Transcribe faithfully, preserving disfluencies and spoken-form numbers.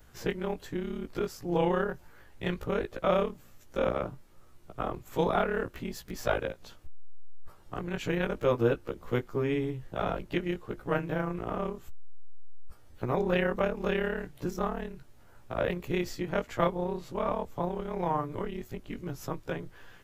signal to this lower input of the um, full adder piece beside it. I'm going to show you how to build it, but quickly uh, give you a quick rundown of kind of layer by layer design uh, in case you have troubles while following along or you think you've missed something.